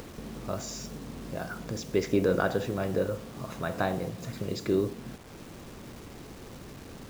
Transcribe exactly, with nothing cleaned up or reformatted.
cause yeah that's basically the largest reminder of my time in secondary school